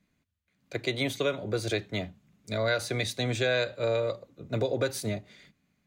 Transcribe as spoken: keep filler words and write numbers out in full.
Tak jedním slovem obezřetně. Jo, já si myslím, že, nebo obecně,